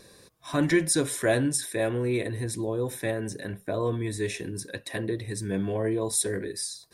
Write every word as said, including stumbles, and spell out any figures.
Hundreds of friends, family and his loyal fans and fellow musicians attended his memorial service.